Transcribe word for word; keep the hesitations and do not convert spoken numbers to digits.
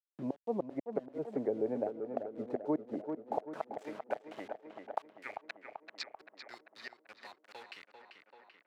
ꯃꯐꯝ ꯑꯃꯒꯤ ꯃꯤꯑꯣꯏꯁꯤꯡꯒ ꯂꯣꯏꯅꯅ ꯖꯒꯣꯏꯒꯤ ꯈꯣꯡꯊꯥꯡꯁꯤꯡ ꯇꯥꯛꯈꯤ꯫